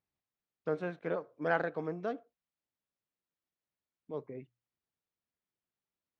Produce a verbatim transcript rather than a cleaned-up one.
Entonces creo ¿me la recomendáis? Okey.